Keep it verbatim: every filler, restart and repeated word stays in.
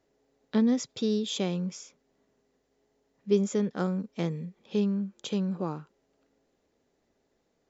Ernest P Shanks Vincent Ng and Heng Cheng Hwa